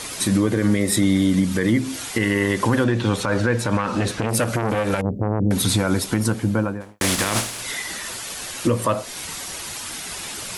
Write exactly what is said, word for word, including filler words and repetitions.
questi due o tre mesi liberi e come ti ho detto sono stato in Svezia, ma l'esperienza più bella, che penso sia l'esperienza più bella della mia vita, l'ho fatta